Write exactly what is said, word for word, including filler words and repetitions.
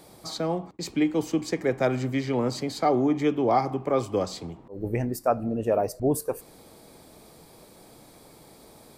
explica o subsecretário de Vigilância em Saúde, Eduardo Prosdócini. O governo do estado de Minas Gerais busca